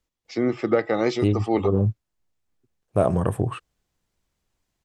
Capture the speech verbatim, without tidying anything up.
سيد الفداء كان عيش الطفولة. لا، ما اعرفوش.